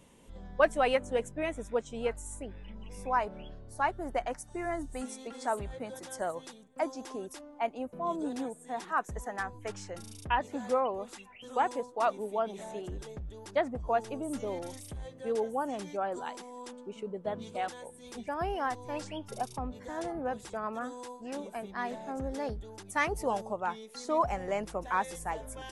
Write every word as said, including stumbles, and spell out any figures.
What you are yet to experience is what you yet to see. Swipe. Swipe is the experience-based picture we paint to tell, educate, and inform you perhaps it's an non-fiction. As we grow, swipe is what we want to see. Just because even though we will want to enjoy life, we should be then careful. Drawing your attention to a compelling web drama you and I can relate. Time to uncover, show and learn from our society.